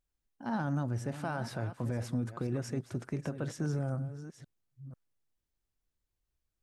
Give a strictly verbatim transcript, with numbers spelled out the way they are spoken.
Ah, não, vai ser fácil. Eu converso muito com ele, eu sei tudo que ele tá precisando.